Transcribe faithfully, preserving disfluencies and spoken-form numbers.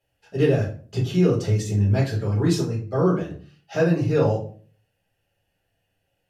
I did a tequila tasting in Mexico, and recently bourbon. Heaven Hill